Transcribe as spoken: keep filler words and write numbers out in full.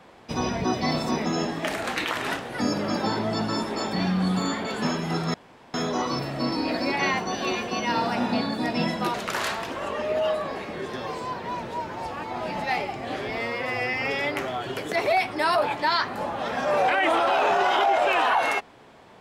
No, it's not.